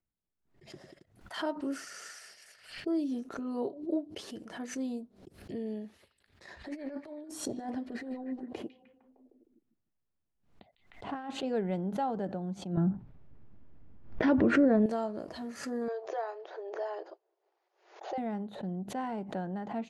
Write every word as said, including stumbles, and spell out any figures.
它不是一个物品，它是一嗯，它是一个东西，但它不是一个物品。它是一个人造的东西吗？它不是人造的，它是自然存在的。自然存在的，那它是